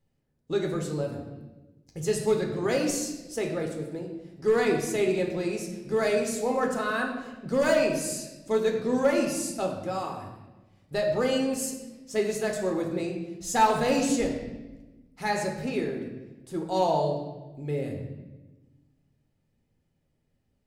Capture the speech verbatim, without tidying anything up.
Look at verse eleven. It says, for the grace, say grace with me. Grace, say it again, please. Grace, one more time. Grace, for the grace of God that brings, say this next word with me, salvation has appeared to all men.